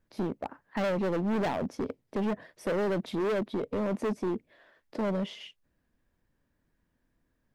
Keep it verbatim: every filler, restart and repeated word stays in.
剧吧，还有这个医疗剧，就是所谓的职业剧，因为自己做的是